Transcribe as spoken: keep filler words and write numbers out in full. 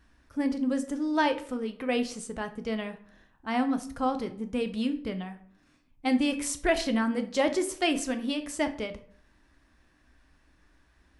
Clinton was delightfully gracious about the dinner. I almost called it the debut dinner. And the expression on the judge's face when he accepted.